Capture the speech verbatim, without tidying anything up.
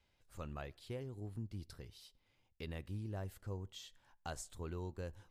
von Malkiel Ruven-Dietrich, Energie-Life-Coach, Astrologe